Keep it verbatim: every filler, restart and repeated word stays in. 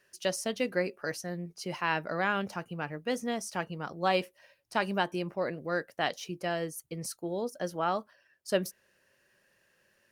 It's just such a great person to have around talking about her business, talking about life, talking about the important work that she does in schools as well. So I'm